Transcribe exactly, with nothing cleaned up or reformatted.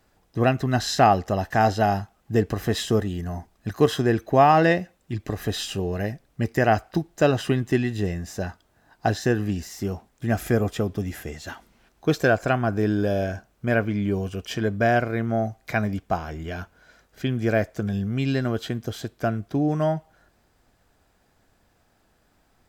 durante un assalto alla casa del professorino, nel corso del quale il professore metterà tutta la sua intelligenza al servizio di una feroce autodifesa. Questa è la trama del meraviglioso, celeberrimo Cane di paglia, film diretto nel millenovecentosettantuno